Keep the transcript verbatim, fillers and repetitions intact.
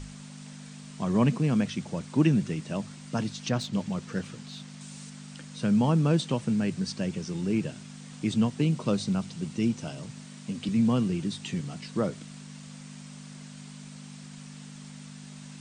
Ironically, I'm actually quite good in the detail, but it's just not my preference. So my most often made mistake as a leader is not being close enough to the detail and giving my leaders too much rope.